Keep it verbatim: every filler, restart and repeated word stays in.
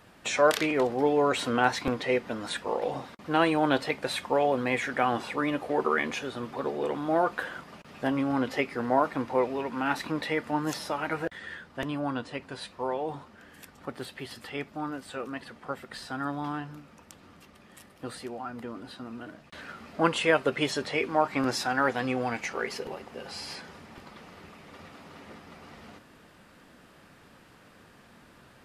Sharpie, a ruler, some masking tape, and the scroll. Now you want to take the scroll and measure down three and a quarter inches and put a little mark. Then you want to take your mark and put a little masking tape on this side of it. Then you want to take the scroll, put this piece of tape on it so it makes a perfect center line. You'll see why I'm doing this in a minute. Once you have the piece of tape marking the center, then you want to trace it like this.